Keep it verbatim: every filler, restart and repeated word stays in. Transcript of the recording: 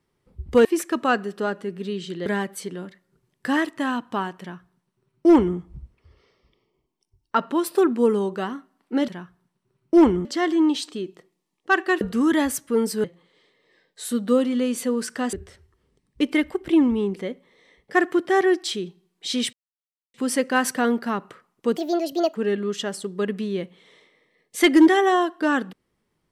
Păi fi scăpat de toate grijile, fraților. Cartea a patra. unu. Apostol Bologa mergea. unu. Cea liniștit, parcă ar durea spânzure. Sudorile îi se uscase. Îi trecu prin minte că ar putea răci și își puse casca în cap, potrivindu-și bine curelușa sub bărbie. Se gândea la gardul